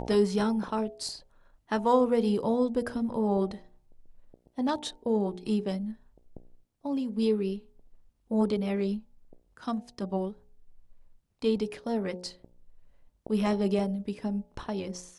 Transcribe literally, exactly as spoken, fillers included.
Those young hearts have already all become old, and not old even, only weary, ordinary, comfortable. They declare it. We have again become pious.